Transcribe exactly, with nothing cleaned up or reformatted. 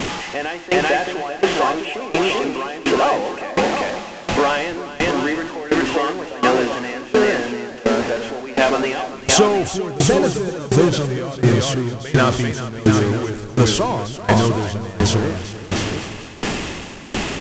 And I think and that's I think why the song changed in Brian's life. Oh, okay, okay. Brian, Brian re-recorded the song with Alan as an answer, and uh, that's what we have on the album. So, for the benefit of those in the audience who may not be familiar with the song, I know there's an answer.